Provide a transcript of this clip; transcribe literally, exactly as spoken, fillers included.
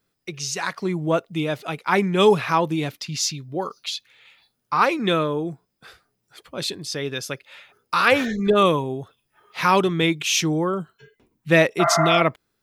exactly what the F like I know how the F T C works. I know I probably shouldn't say this. Like I know how to make sure that it's not a